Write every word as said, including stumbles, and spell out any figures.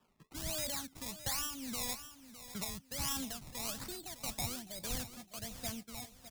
quieran, flotando, golpeándose, sin que te peguen derecho, por ejemplo.